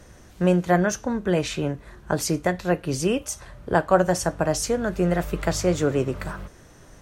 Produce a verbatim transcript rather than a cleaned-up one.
Mentre no es compleixin els citats requisits, l'acord de separació no tindrà eficàcia jurídica.